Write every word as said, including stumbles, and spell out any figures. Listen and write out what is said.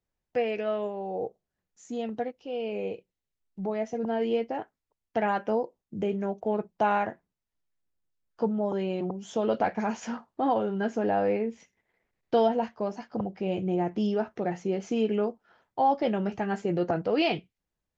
pero siempre que voy a hacer una dieta, trato de no cortar como de un solo tacazo o de una sola vez todas las cosas como que negativas, por así decirlo, o que no me están haciendo tanto bien.